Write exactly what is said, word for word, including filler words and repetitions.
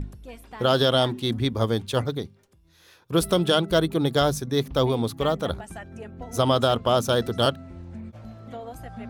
राजा राम की भी भवें चढ़ गई। रुस्तम जानकारी को निगाह से देखता हुआ मुस्कुराता रहा। जमादार पास आए तो डांट,